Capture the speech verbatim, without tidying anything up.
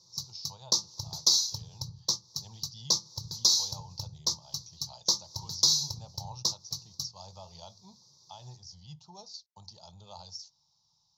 bescheuerte Frage stellen, nämlich die, wie euer Unternehmen eigentlich heißt. Da kursieren in der Branche tatsächlich zwei Varianten. Eine ist V-Tours und die andere heißt